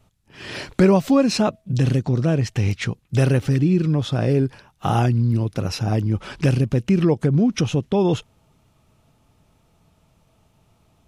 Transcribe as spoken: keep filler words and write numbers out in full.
Pero a fuerza de recordar este hecho, de referirnos a él año tras año, de repetir lo que muchos o todos